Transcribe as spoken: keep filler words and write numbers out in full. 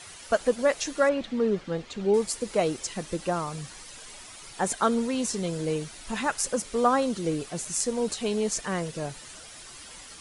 But the retrograde movement towards the gate had begun. As unreasoningly, perhaps as blindly as the simultaneous anger.